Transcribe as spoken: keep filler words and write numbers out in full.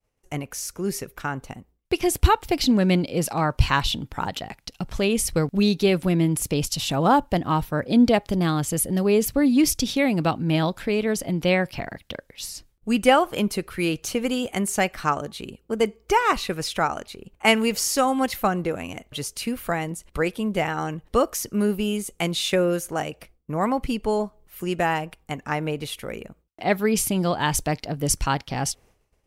and exclusive content. Because Pop Fiction Women is our passion project, a place where we give women space to show up and offer in-depth analysis in the ways we're used to hearing about male creators and their characters. We delve into creativity and psychology with a dash of astrology, and we have so much fun doing it. Just two friends breaking down books, movies, and shows like Normal People, Fleabag, and I May Destroy You. Every single aspect of this podcast